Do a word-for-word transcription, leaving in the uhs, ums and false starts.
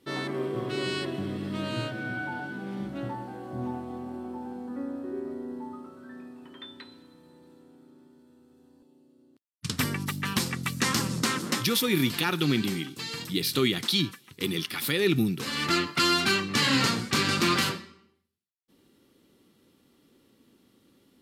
Yo soy Ricardo Mendivil y estoy aquí en el Café del Mundo.